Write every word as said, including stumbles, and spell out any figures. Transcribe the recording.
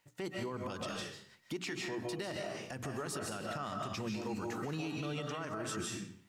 Fit your budget. Get your quote today at Progressive dot com to join the over twenty-eight million drivers who